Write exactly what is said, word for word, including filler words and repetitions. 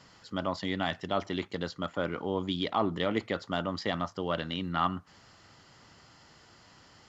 med de som United alltid lyckades med förr och vi aldrig har lyckats med de senaste åren innan.